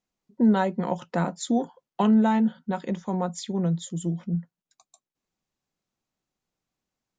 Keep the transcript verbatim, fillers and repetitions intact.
Studenten neigen auch dazu, online nach Informationen zu suchen.